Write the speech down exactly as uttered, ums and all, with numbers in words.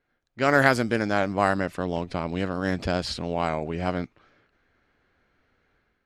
Gunnar hasn't been in that environment for a long time. We haven't ran tests in a while. We haven't